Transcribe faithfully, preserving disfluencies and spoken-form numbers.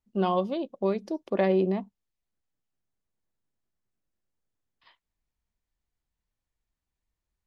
Nove, oito, por aí, né?